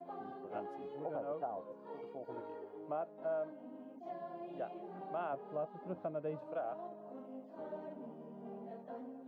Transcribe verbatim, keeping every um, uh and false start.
Hoe dan ook, tot de volgende keer. Maar, um, ja, maar laten we teruggaan naar deze vraag.